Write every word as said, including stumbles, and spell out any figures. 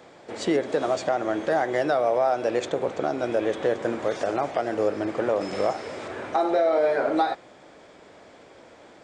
சரி எடுத்து நமஸ்காரம் பண்ணிட்டு அங்கேருந்து அவள் அந்த லிஸ்ட்டை கொடுத்தோன்னா அந்தந்த லிஸ்ட்டை எடுத்துன்னு போயிட்டாலும் பன்னெண்டு ஒரு மணிக்குள்ளே வந்துடுவா. அந்த